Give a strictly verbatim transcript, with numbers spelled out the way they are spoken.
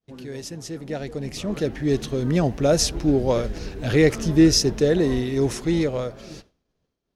S N C F Gare et Connexion qui a pu être mis en place pour réactiver cette aile et offrir